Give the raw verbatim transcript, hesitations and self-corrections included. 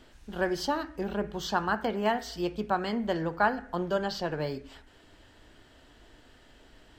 Revisar i reposar materials i equipament del local on dóna servei.